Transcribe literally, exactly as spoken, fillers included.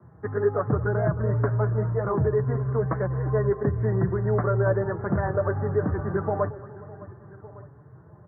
То, что ты рэплишь, сейчас важнее хера уберите штучка. Я не причине, вы не убраны оленем, такая Новосибирска, тебе помощь.